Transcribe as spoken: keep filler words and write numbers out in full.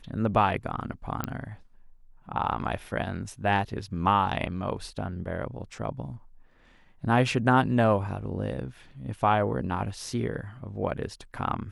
in the bygone upon earth. Ah, my friends, that is my most unbearable trouble, and I should not know how to live if I were not a seer of what is to come.